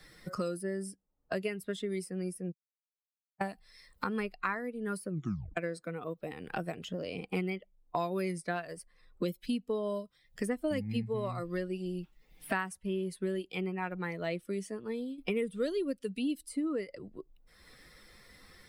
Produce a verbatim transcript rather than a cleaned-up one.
closes, again, especially recently since that, I'm like, I already know some better is going to open eventually. And it always does with people, because I feel like mm-hmm. people are really fast paced, really in and out of my life recently. And it was really with the beef too. It,